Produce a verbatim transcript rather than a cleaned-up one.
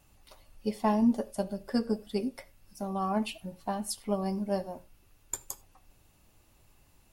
He found that the Lukuga Creek was a large and fast-flowing river.